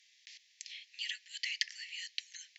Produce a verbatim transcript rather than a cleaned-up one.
Не работает клавиатура.